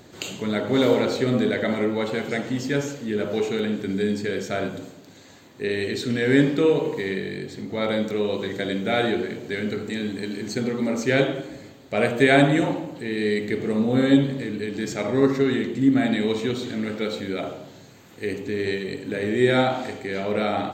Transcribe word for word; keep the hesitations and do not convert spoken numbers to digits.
con la colaboración de la Cámara Uruguaya de Franquicias y el apoyo de la Intendencia de Salto. Eh, es un evento que se encuadra dentro del calendario de, de eventos que tiene el, el centro comercial para este año, eh, que promueven el, el desarrollo y el clima de negocios en nuestra ciudad. Este, la idea es que ahora